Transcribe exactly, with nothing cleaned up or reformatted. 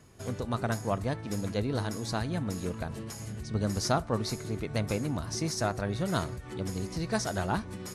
Untuk makanan keluarga kini menjadi lahan usaha yang menggiurkan. Sebagian besar produksi keripik tempe ini masih secara tradisional. Yang menjadi ciri khas adalah